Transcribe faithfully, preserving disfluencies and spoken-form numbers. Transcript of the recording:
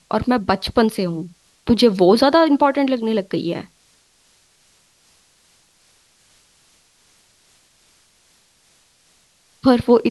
और मैं बचपन से हूँ, तुझे वो ज्यादा इंपॉर्टेंट लगने लग गई है? पर वो